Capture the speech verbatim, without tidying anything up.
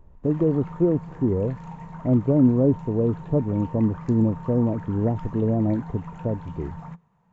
They gave a shrill cheer and then raced away shuddering from the scene of so much rapidly enacted tragedy.